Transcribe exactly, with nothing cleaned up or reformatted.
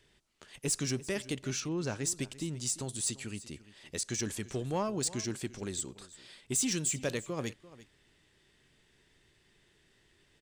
Est-ce que je perds quelque chose à respecter une distance de sécurité? Est-ce que je le fais pour moi ou est-ce que je le fais pour les autres? Et si je ne suis pas d'accord avec